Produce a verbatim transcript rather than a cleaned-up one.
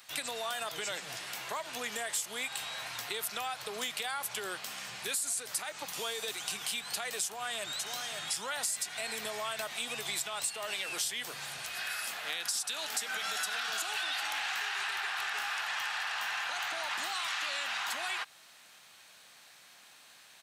in the lineup in a, probably next week, if not the week after. This is the type of play that can keep Titus Ryan dressed and in the lineup, even if he's not starting at receiver. And still tipping the Toledo's over. That ball blocked, and Dwight